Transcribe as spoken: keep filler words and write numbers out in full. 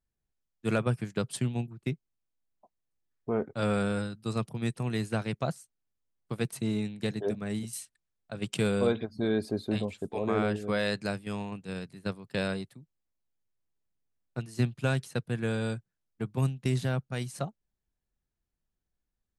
de là-bas que je dois absolument goûter. Ouais, Euh, dans un premier temps, les arepas. En fait, c'est une galette de ok. maïs avec, euh, Ouais, c'est ce, c'est ce avec dont du je t'ai parlé là. fromage, Ouais. ouais, de la viande, euh, des avocats et tout. Un deuxième plat qui s'appelle euh, le bandeja paisa.